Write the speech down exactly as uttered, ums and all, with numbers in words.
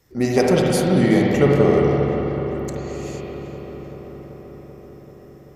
Mais attends, j'ai des souvenirs, il y a eu un club. euh,